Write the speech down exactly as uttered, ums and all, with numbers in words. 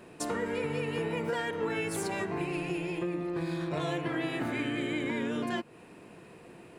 Spring that waits to be unrevealed.